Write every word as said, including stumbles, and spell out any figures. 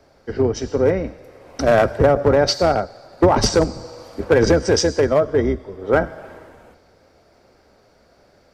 Peugeot Citroën, é, até por esta doação de trezentos e sessenta e nove veículos, né?